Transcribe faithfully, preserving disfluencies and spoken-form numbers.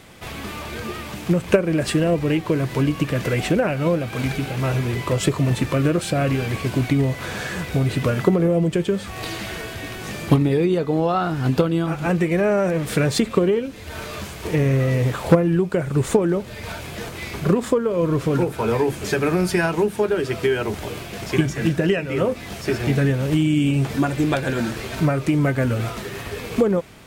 no está relacionado por ahí con la política tradicional, ¿no? La política más del Consejo Municipal de Rosario, del Ejecutivo Municipal. ¿Cómo les va, muchachos? Buen mediodía, ¿cómo va, Antonio? A- antes que nada, Francisco Orel, eh, Juan Lucas Rufolo. ¿Rúfolo o Rufolo? Rúfolo, Rúfolo. Se pronuncia Rúfolo y se escribe Rúfolo. I- italiano, ¿no? Sí, sí. Italiano. Y Martín Bacaloni. Martín Bacaloni. Bueno,